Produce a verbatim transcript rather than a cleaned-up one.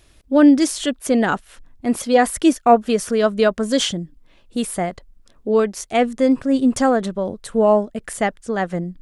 One district's enough, and Sviazhsky's obviously of the opposition, he said, words evidently intelligible to all except Levin.